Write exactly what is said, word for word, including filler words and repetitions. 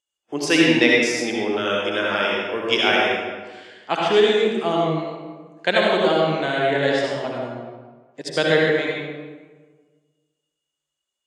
Unsa yung next nimo na ginaay or giay? Actually, um, kanang po ang na-realize ako na it's better to make